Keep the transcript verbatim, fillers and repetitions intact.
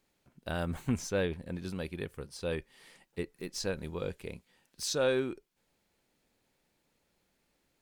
Um, so, and it doesn't make a difference. So it, it's certainly working. So